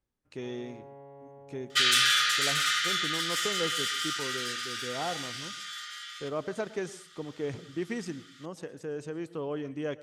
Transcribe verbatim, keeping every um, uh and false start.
que, que, que, que la gente no, no tenga este tipo de, de, de armas, ¿no? Pero a pesar que es como que difícil, ¿no? Se, se, se ha visto hoy en día